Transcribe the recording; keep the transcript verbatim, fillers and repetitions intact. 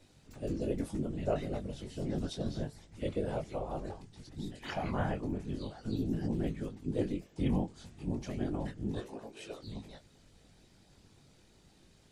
el derecho fundamental de la presunción de inocencia y hay que dejar trabajarlo. Jamás he cometido ningún hecho delictivo y mucho menos de corrupción.